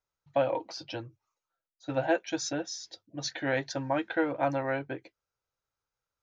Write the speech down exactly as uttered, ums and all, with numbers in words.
by oxygen, so the heterocyst must create a microanaerobic